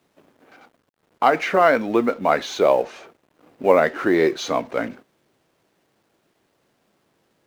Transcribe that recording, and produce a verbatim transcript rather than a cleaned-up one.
I try and limit myself when I create something.